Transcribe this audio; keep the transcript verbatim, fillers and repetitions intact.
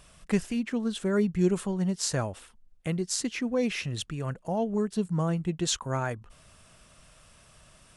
Cathedral is very beautiful in itself, and its situation is beyond all words of mine to describe.